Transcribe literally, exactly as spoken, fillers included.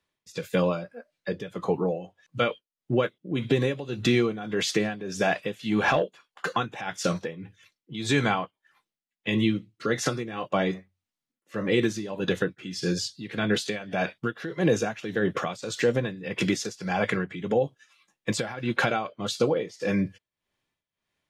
to fill a, a difficult role. But what we've been able to do and understand is that if you help unpack something, you zoom out and you break something out by from A to Z, all the different pieces, you can understand that recruitment is actually very process driven and it can be systematic and repeatable. And so how do you cut out most of the waste? And